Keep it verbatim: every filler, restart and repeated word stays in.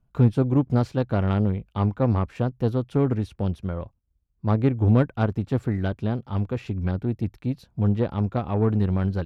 खंयचो ग्रूप नासल्या कारणानूय आमकां म्हापश्यांत तेजो चड रिस्पॉन्स मेळ्ळो. मागीर घुमट आरतीच्या फिल्डांतल्यान आमकां शिगम्यांतूय तितकीच म्हणजे आमकां आवड निर्माण जाली.